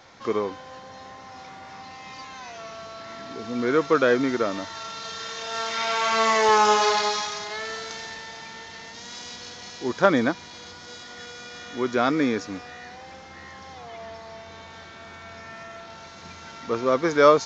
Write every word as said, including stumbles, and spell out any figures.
करो, लेकिन मेरे ऊपर डाइव नहीं कराना। उठा नहीं ना, वो जान नहीं है इसमें। बस वापस ले आओ।